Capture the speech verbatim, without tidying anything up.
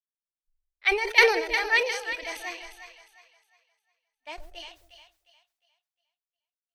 あなたの仲間にしてください。だって